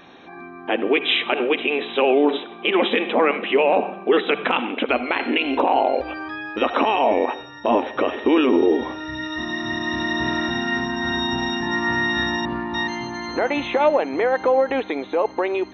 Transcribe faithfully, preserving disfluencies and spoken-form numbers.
And which unwitting souls, innocent or impure, will succumb to the maddening call? The call of Cthulhu. Nerdy Show and Miracle Reducing Soap bring you